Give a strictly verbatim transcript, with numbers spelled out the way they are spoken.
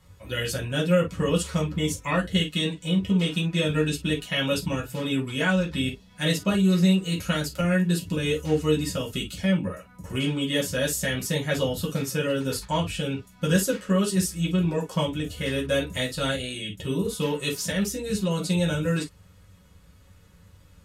There is another approach companies are taking into making the under-display camera smartphone a reality, and it's by using a transparent display over the selfie camera. Green Media says Samsung has also considered this option, but this approach is even more complicated than H I A A two, so if Samsung is launching an under